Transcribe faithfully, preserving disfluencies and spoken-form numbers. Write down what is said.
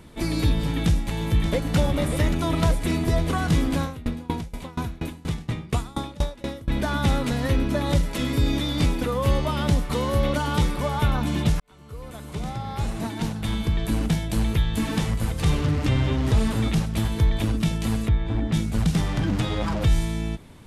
È come se tornassi indietro ad un anno fa, maledettamente ti ritrovo ancora qua, ancora qua.